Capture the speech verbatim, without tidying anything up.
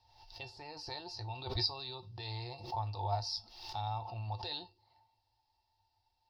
Este es el segundo episodio de Cuando vas a un motel.